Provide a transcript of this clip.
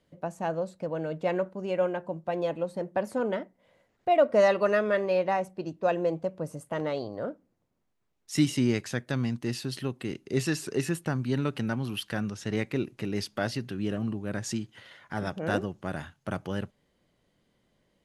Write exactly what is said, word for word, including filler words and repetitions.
pasados que, bueno, ya no pudieron acompañarlos en persona, pero que de alguna manera espiritualmente pues están ahí, ¿no? Sí, sí, exactamente. Eso es lo que, ese es, ese es también lo que andamos buscando. Sería que el, que el espacio tuviera un lugar así Ujú. adaptado para, para poder